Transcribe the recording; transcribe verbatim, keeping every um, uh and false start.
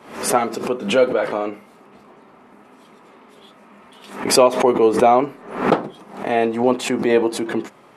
It's time to put the jug back on. Exhaust port goes down, and you want to be able to comp